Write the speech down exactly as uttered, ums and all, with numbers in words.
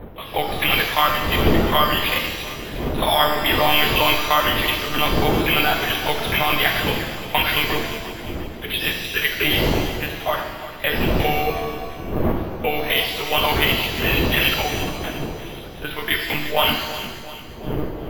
Focusing on the carbon, the carbon chains. So R will be along with long carbon chains, but we're not focusing on that, we're just focusing on the actual functional group, which is specifically this part, S and O, OH, so one OH and N O. This will be from one.